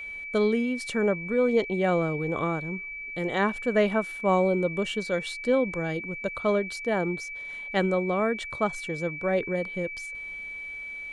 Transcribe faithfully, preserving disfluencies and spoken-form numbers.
The leaves turn a brilliant yellow in autumn, and after they have fallen the bushes are still bright with the colored stems and the large clusters of bright red hips.